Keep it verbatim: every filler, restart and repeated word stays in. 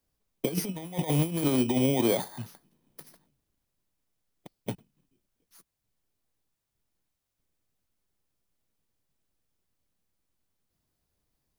تحس ان هم ضامنين الجمهور يعني.